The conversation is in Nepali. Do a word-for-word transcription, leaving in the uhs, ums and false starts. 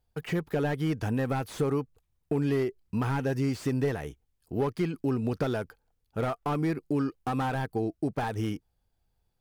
हस्तक्षेपका लागि धन्यवाद स्वरूप उनले महादजी सिन्धेलाई वकिल उल मुतलक र अमिर उल अमाराको उपाधि